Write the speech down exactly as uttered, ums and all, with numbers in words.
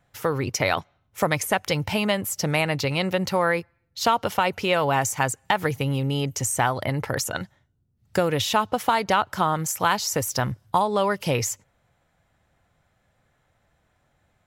for retail. From accepting payments to managing inventory, Shopify P O S has everything you need to sell in person. Go to shopify.com slash system, all lowercase.